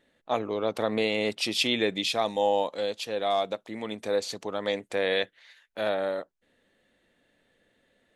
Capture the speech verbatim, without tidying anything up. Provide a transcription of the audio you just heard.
Allora, tra me e Cecile, diciamo, eh, c'era dapprima un interesse puramente eh,